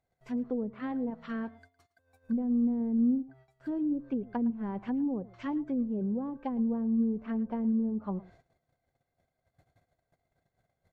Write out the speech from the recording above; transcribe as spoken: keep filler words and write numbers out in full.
ทั้งตัวท่านและพรรคดังนั้นเพื่อยุติปัญหาทั้งหมดท่านจึงเห็นว่าการวางมือทางการเมืองของ